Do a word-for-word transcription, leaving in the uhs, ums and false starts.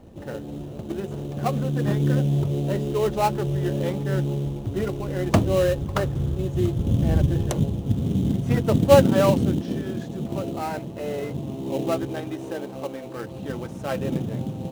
anchor. So this comes with an anchor, nice storage locker for your anchor. Beautiful area to store it, quick, easy, and efficient. You can see at the front, I also choose to put on a eleven ninety-seven Humminbird here with side imaging.